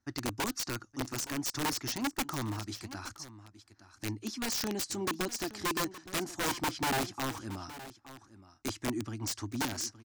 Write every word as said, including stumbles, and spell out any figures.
heute Geburtstag und was ganz Tolles geschenkt bekommen, habe ich gedacht. Wenn ich was Schönes zum Geburtstag kriege, dann freue ich mich nämlich auch immer. Ich bin übrigens Tobias.